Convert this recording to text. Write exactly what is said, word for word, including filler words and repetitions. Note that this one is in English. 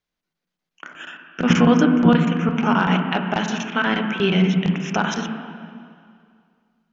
Before the boy could reply, a butterfly appeared and fluttered